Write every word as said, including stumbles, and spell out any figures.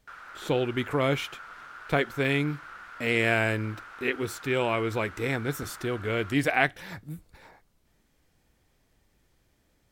soul to be crushed type thing. And it was still, I was like, damn, this is still good. These act,